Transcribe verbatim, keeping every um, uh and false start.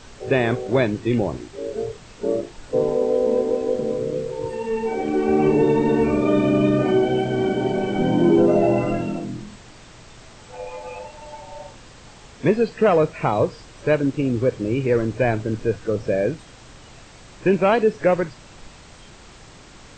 damp Wednesday morning. Missus Trellis House, seventeen Whitney, here in San Francisco, says, "Since I discovered